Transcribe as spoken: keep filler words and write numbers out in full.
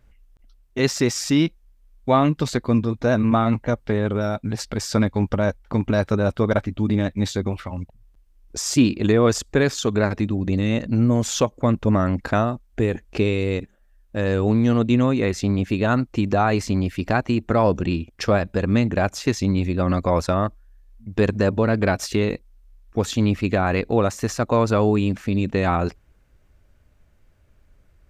E se sì, quanto secondo te manca per l'espressione compre- completa della tua gratitudine nei suoi confronti? Sì, le ho espresso gratitudine, non so quanto manca, perché eh, ognuno di noi ha i significanti, dà i significati propri. Cioè, per me grazie significa una cosa, per Deborah grazie può significare o la stessa cosa o infinite altre.